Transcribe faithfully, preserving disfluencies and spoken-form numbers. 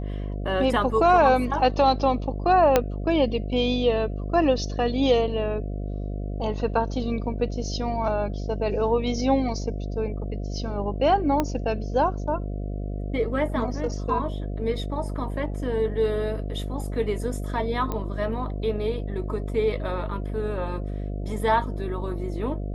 Euh, Mais t'es un peu au courant pourquoi, de euh, ça? attends, attends, pourquoi, euh, pourquoi il y a des pays, euh, pourquoi l'Australie, elle, euh, elle fait partie d'une compétition euh, qui s'appelle Eurovision, c'est plutôt une compétition européenne, non? C'est pas bizarre ça? C'est- Ouais, c'est un Comment peu ça se fait? étrange, mais je pense qu'en fait, euh, le, je pense que les Australiens ont vraiment aimé le côté euh, un peu euh, bizarre de l'Eurovision.